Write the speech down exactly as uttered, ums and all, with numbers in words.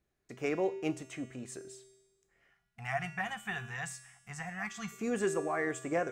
the cable into two pieces. An added benefit of this is that it actually fuses the wires together.